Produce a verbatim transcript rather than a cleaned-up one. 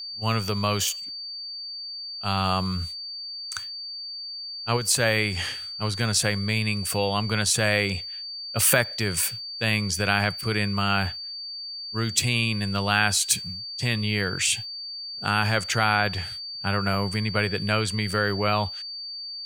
one of the most, um, I would say, I was going to say meaningful. I'm going to say effective things that I have put in my routine in the last ten years. I have tried, I don't know if anybody that knows me very well,